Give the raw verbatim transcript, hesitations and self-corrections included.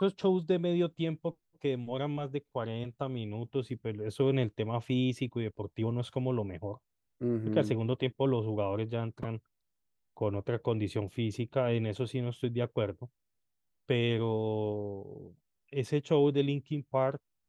típicos shows de medio tiempo que demoran más de cuarenta minutos y pues eso en el tema físico y deportivo no es como lo mejor. Porque al Ujú. segundo tiempo los jugadores ya entran con otra condición física, en eso sí no estoy de acuerdo, pero ese show de Linkin Park